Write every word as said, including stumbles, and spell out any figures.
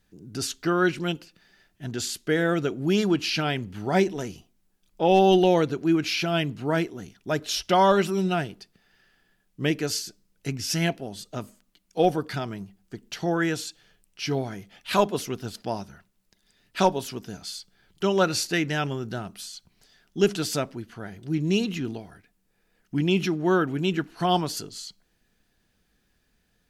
discouragement and despair, that we would shine brightly. Oh, Lord, that we would shine brightly like stars in the night. Make us examples of overcoming, victorious joy. Help us with this, Father. Help us with this. Don't let us stay down in the dumps. Lift us up, we pray. We need you, Lord. We need your word. We need your promises.